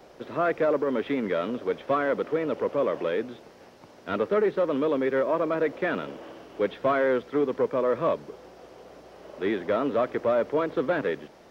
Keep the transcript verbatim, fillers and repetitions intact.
High-caliber machine guns which fire between the propeller blades, and a thirty-seven millimeter automatic cannon which fires through the propeller hub. These guns occupy points of vantage